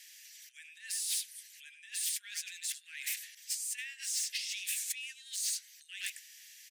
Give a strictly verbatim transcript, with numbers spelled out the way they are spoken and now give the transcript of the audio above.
When this, when this president's wife says she feels like